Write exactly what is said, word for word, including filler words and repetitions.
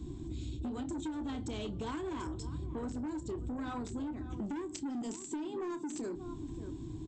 He went to jail that day, got out, but was arrested four hours later. That's when the same officer